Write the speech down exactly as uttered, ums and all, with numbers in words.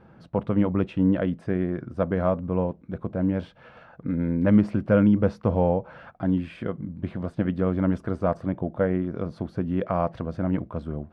sportovní oblečení a jít si zaběhat bylo jako téměř nemyslitelný bez toho, aniž bych vlastně viděl, že na mě skrz záclony koukají sousedi a třeba si na mě ukazujou.